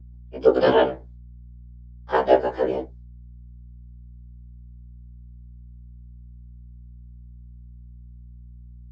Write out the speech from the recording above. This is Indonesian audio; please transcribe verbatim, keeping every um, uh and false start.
Itu beneran. Adakah kalian?